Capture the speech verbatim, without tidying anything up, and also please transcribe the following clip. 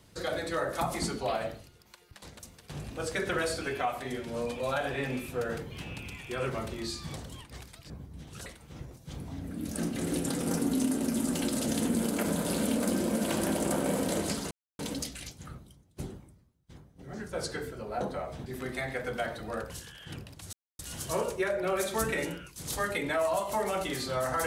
Got into our coffee supply. Let's get the rest of the coffee and we'll, we'll add it in for the other monkeys. I wonder if that's good for the laptop, if we can't get them back to work. Oh, yeah, no, it's working. It's working. Now all four monkeys are hard